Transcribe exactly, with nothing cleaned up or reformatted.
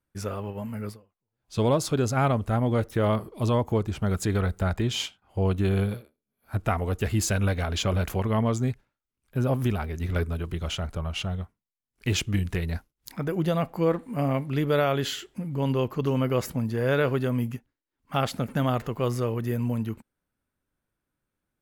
izálva van meg az alkohol. Szóval az, hogy az állam támogatja az alkoholt is, meg a cigarettát is, hogy hát támogatja, hiszen legálisan lehet forgalmazni, ez a világ egyik legnagyobb igazságtalansága. És bűnténye. De ugyanakkor a liberális gondolkodó meg azt mondja erre, hogy amíg másnak nem ártok azzal, hogy én mondjuk